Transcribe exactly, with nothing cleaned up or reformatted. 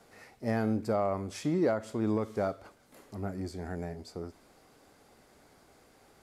And um, she actually looked up, I'm not using her name, so